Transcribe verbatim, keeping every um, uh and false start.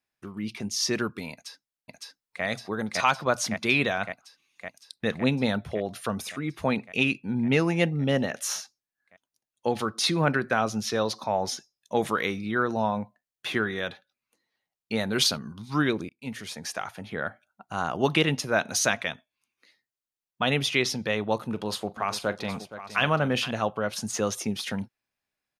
to reconsider Bant. Okay, we're going to talk about some data that Wingman pulled from three point eight million minutes over two hundred thousand sales calls over a year-long period. And there's some really interesting stuff in here. Uh, we'll get into that in a second. My name is Jason Bay. Welcome to Blissful Prospecting. I'm on a mission to help reps and sales teams turn